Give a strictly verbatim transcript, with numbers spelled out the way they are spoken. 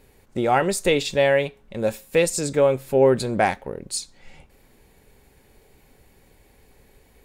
The arm is stationary and the fist is going forwards and backwards.